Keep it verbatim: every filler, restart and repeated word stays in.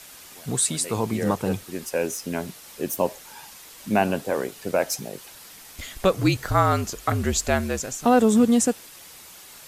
Musí z toho být zmatený. Ale rozhodně se